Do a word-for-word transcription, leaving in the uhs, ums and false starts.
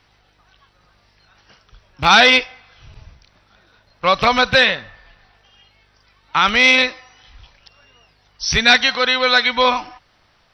ভাই প্রথমতে আমি চিনাকি কৰিব লাগিব